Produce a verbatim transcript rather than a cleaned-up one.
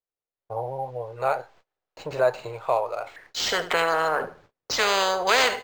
哦，那听起来挺好的。是的，就我也